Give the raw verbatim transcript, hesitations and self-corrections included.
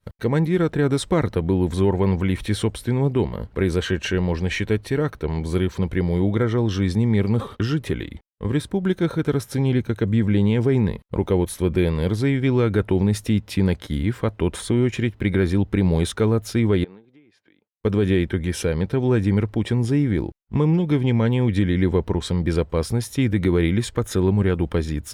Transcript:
Командир отряда «Спарта» был взорван в лифте собственного дома. Произошедшее можно считать терактом, взрыв напрямую угрожал жизни мирных жителей. В республиках это расценили как объявление войны. Руководство ДНР заявило о готовности идти на Киев, а тот, в свою очередь, пригрозил прямой эскалацией военных действий. Подводя итоги саммита, Владимир Путин заявил: «Мы много внимания уделили вопросам безопасности и договорились по целому ряду позиций.